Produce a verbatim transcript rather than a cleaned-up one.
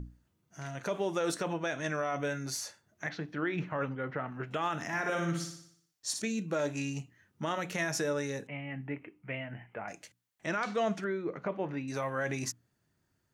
Uh, a couple of those, couple of Batman and Robins, actually three Harlem Globetrotters, Don Adams, Speed Buggy, Mama Cass Elliot, and Dick Van Dyke. And I've gone through a couple of these already.